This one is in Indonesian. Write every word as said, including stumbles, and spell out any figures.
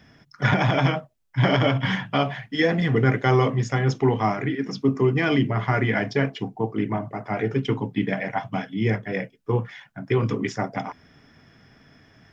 Eh, iya nih benar kalau misalnya sepuluh hari itu sebetulnya lima hari aja cukup, lima empat hari itu cukup di daerah Bali ya kayak gitu. Nanti untuk wisata